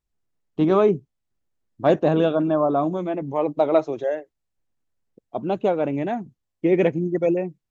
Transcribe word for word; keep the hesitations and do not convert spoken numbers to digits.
ठीक है भाई। भाई तहलका करने वाला हूँ मैं, मैंने बहुत तगड़ा सोचा है। अपना क्या करेंगे ना, केक रखेंगे पहले।